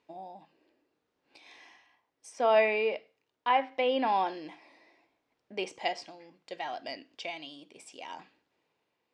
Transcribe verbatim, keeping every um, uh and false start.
or so I've been on this personal development journey this year,